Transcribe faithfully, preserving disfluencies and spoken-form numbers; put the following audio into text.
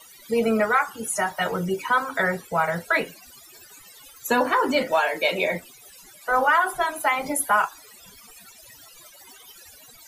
leaving the rocky stuff that would become Earth water-free. So how did water get here? For a while, some scientists thought